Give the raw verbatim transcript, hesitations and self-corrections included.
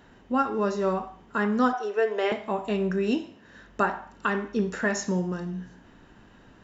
What was your I'm not even mad or angry but I'm impressed moment